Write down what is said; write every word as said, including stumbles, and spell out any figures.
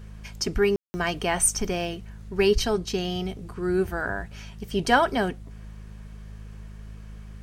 to bring my guest today, Rachel Jane Groover. If you don't know